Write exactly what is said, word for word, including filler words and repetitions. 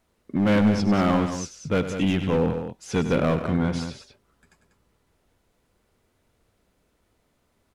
Man's mouse, that's evil, said the alchemist.